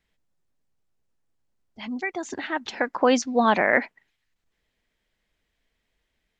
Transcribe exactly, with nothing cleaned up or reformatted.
Denver doesn't have turquoise water.